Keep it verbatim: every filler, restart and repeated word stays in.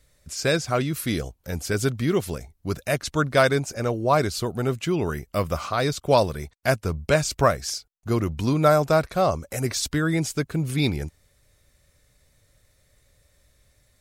It says how you feel and says it beautifully with expert guidance and a wide assortment of jewelry of the highest quality at the best price. Go to Blue Nile dot com and experience the convenience.